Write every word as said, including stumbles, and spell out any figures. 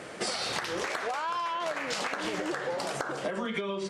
Wow! Every ghost